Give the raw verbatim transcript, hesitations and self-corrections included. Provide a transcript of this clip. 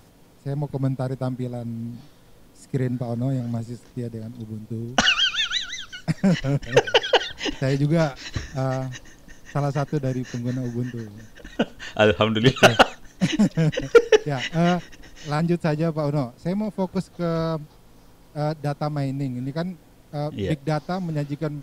Saya mau komentari tampilan screen Pak Ono yang masih setia dengan Ubuntu. Saya juga uh, salah satu dari pengguna Ubuntu. Alhamdulillah. Ya, uh, lanjut saja Pak Ono. Saya mau fokus ke uh, data mining. Ini kan uh, yeah. big data menyajikan